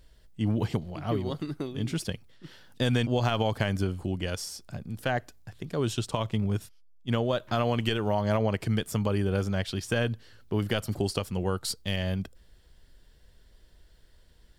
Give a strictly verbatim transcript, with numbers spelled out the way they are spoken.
He, wow, he, he won. won Interesting. And then we'll have all kinds of cool guests. In fact, I think I was just talking with, you know what? I don't want to get it wrong. I don't want to commit somebody that hasn't actually said, but we've got some cool stuff in the works. And